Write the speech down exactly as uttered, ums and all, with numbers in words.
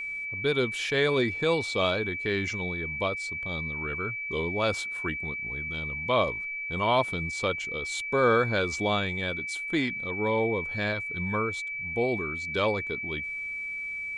A bit of shaly hillside occasionally abuts upon the river, though less frequently than above, and often such a spur has lying at its feet a row of half-immersed boulders delicately